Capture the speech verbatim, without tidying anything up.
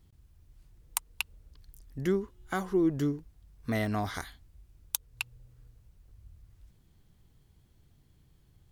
Du ahorow du mmɛyɛ no ɔha.